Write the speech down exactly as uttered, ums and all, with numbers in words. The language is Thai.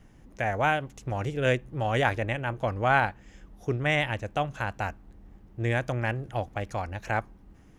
แต่ว่าหมอที่เลยหมออยากจะแนะนำก่อนว่าคุณแม่อาจจะต้องผ่าตัดเนื้อตรงนั้นออกไปก่อนนะครับ